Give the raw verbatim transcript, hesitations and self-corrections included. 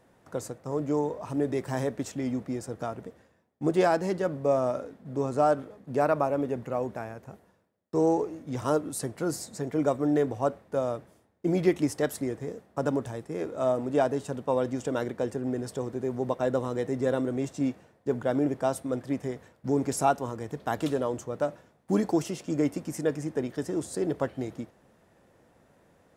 कर सकता हूँ जो हमने देखा है पिछली यूपीए सरकार में। मुझे याद है जब दो हज़ार ग्यारह बारह में जब ड्राउट आया था तो यहाँ सेंट्रल सेंट्रल गवर्नमेंट ने बहुत इमीडिएटली स्टेप्स लिए थे, कदम उठाए थे। uh, मुझे याद है शरद पवार जी उस टाइम एग्रीकल्चर मिनिस्टर होते थे, वो बाकायदा वहाँ गए थे। जयराम रमेश जी जब ग्रामीण विकास मंत्री थे वो उनके साथ वहाँ गए थे। पैकेज अनाउंस हुआ था, पूरी कोशिश की गई थी किसी ना किसी तरीके से उससे निपटने की।